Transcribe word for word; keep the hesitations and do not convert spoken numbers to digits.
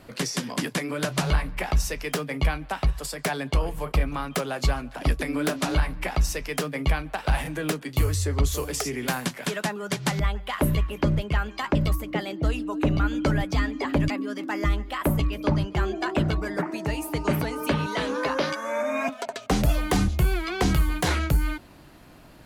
Yo tengo la palanca, sé que todo te encanta. Esto se calentó, fue quemando la llanta. Yo tengo la palanca, sé que todo te encanta. La gente lo pidió y se gozó en Sri Lanka. Quiero cambio de palanca, sé que todo te encanta. Esto se calentó y fue quemando la llanta. Quiero cambio de palanca, sé que todo te encanta. El pueblo lo pidió y se gozó en Sri Lanka.